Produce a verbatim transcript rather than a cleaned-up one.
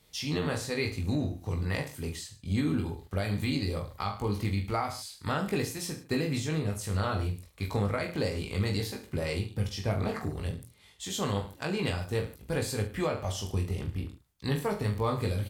cinema e serie tv con Netflix, Hulu, Prime Video, Apple ti vu Plus, ma anche le stesse televisioni nazionali che con Rai Play e Mediaset Play, per citarne alcune, si sono allineate per essere più al passo coi tempi. Nel frattempo anche